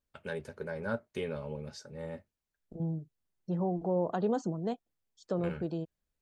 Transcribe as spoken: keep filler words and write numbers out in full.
なりたくないなっていうのは思いましたね。うん。日本語ありますもんね。人の振り。